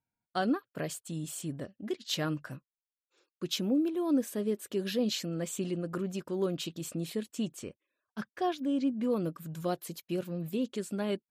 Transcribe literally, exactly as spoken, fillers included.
Она, прости, Исида, гречанка. Почему миллионы советских женщин носили на груди кулончики с Нефертити, а каждый ребенок в двадцать первом веке знает